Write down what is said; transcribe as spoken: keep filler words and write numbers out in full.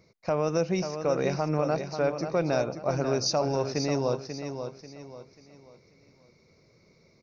Cafodd y rheithgor ei hanfon adref dydd Gwener oherwydd salwch yn aelod.